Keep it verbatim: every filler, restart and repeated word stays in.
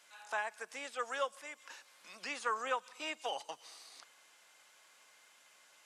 fact that these are real people. These are real people.